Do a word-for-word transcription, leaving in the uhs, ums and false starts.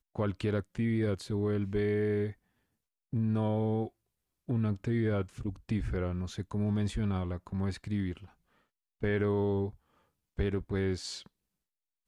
cualquier actividad se vuelve no una actividad fructífera, no sé cómo mencionarla, cómo describirla, pero, pero pues